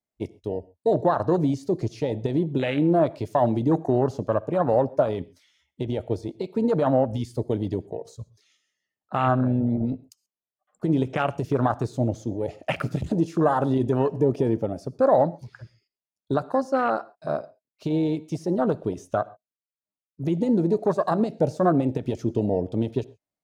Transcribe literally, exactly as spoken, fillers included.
detto, oh guarda, ho visto che c'è David Blaine che fa un videocorso per la prima volta e, e via così. E quindi abbiamo visto quel videocorso. Um, quindi le carte firmate sono sue. Ecco, prima di ciulargli devo, devo chiedere il permesso. Però okay. la cosa uh, che ti segnalo è questa. Vedendo il videocorso, a me personalmente è piaciuto molto. Mi è piaciuto